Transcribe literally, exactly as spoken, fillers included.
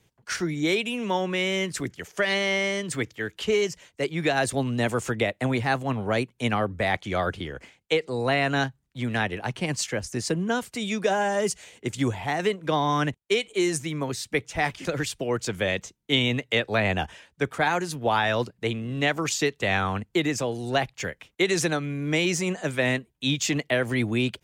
creating moments with your friends, with your kids that you guys will never forget. And we have one right in our backyard here. Atlanta United. I can't stress this enough to you guys. If you haven't gone, it is the most spectacular sports event in Atlanta. The crowd is wild. They never sit down. It is electric. It is an amazing event each and every week.